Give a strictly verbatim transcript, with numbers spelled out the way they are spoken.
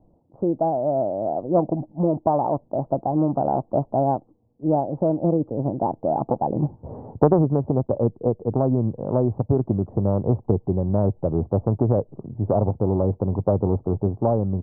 siitä jonkun muun palautteesta tai muun palautteesta ja, ja se on erityisen tärkeä apuväline. Totesit myöskin, että et, et, et lajin, lajissa pyrkimyksenä on esteettinen näyttävyys. Tässä on kyse siis arvostelulajista, niin kuin taitoluistelusta siis laajemmin.